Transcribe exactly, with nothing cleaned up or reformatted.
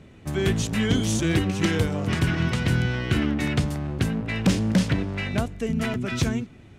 It's music, yeah. Nothing ever changed.